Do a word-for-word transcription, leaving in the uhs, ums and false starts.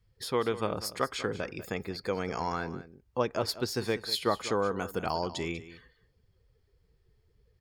sort of a structure that you think is going on, like a specific structure or methodology.